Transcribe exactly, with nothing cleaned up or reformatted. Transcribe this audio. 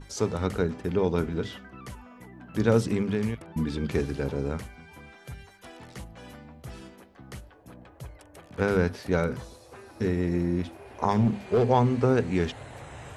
daha kaliteli olabilir. Biraz imreniyorum bizim kedilere de. Evet ya, eee, an, o anda yaş